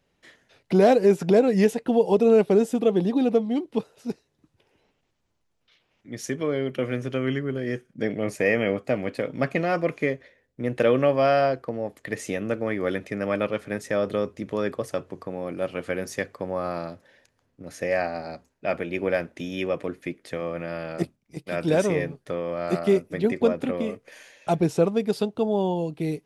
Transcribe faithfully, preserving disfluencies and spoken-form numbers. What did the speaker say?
Claro, es claro, y esa es como otra referencia a otra película también, pues. Y sí, porque es referencia a otra película y es, de- no sé, me gusta mucho. Más que nada porque mientras uno va como creciendo, como igual entiende más la referencia a otro tipo de cosas, pues como las referencias como a, no sé, a la película antigua, Pulp Fiction, a, Es, es que a claro, trescientos, es a que yo encuentro veinticuatro. que a pesar de que son como que